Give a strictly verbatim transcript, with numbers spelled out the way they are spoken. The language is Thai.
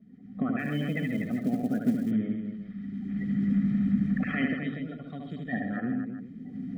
ก่อนหน้านี้ก็ยังเห็นทำตัวปกติดีใครจะไปคิดว่าเขาคิดแบบนั้น